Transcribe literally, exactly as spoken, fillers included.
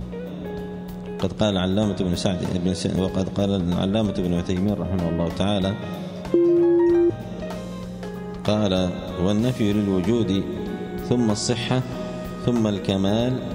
قد قال العلامة ابن سعد ابن س... وقد قال العلامة ابن عثيمين رحمه الله تعالى قال: والنفي للوجود ثم الصحة ثم الكمال